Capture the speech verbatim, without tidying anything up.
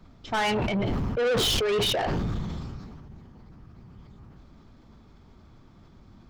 trying an illustration.